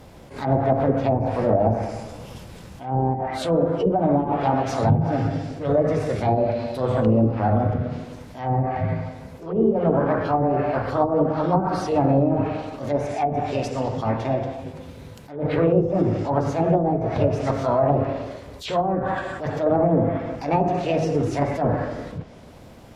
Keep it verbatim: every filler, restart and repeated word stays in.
and a different test for the rest. Uh, so even in academic selection, religious divide does remain prevalent. Uh, we in the Worker Party are calling, I'm not to say an end of this educational apartheid, and the creation of a single education authority charged with delivering an education system